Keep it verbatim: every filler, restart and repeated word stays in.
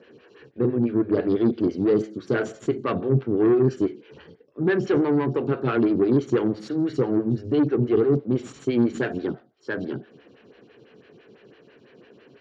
Même au niveau de l'Amérique, les U S, tout ça, c'est pas bon pour eux. Même si on n'en entend pas parler, vous voyez, c'est en dessous, c'est en loose day, comme dirait l'autre, mais ça vient, ça vient.